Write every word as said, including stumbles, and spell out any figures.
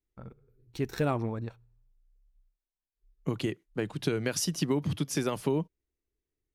euh, qui est très large, on va dire. Ok, bah écoute, euh, merci Thibaut pour toutes ces infos.